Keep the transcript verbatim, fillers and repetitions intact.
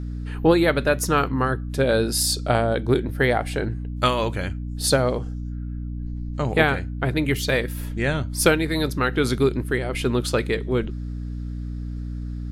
Well, yeah, but that's not marked as a gluten-free option. Oh, okay. So, oh, yeah, okay. I think you're safe. Yeah. So anything that's marked as a gluten-free option looks like it would